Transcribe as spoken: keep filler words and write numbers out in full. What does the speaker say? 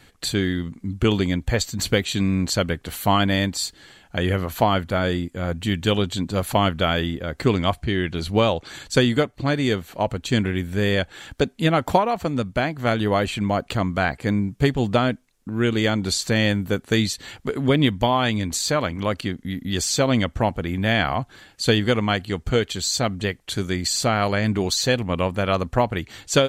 to building and pest inspection, subject to finance. Uh, you have a five-day uh, due diligence, a five-day uh, cooling-off period as well. So you've got plenty of opportunity there. But, you know, quite often the bank valuation might come back, and people don't really understand that these, when you're buying and selling, like you, you're selling a property now, so you've got to make your purchase subject to the sale and or settlement of that other property. So